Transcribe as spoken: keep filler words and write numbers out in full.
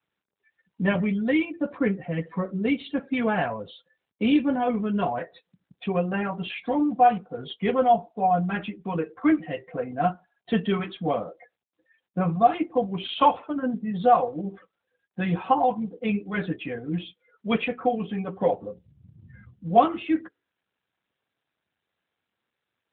Now we leave the printhead for at least a few hours, even overnight, to allow the strong vapours given off by a Magic Bullet printhead cleaner to do its work. The vapour will soften and dissolve the hardened ink residues which are causing the problem. Once you